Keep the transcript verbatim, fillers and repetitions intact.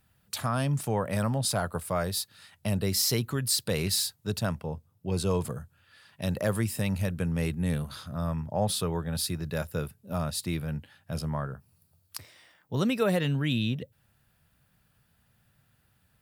time for animal sacrifice and a sacred space, the temple, was over, and everything had been made new. Um, also, we're going to see the death of uh, Stephen as a martyr. Well, let me go ahead and read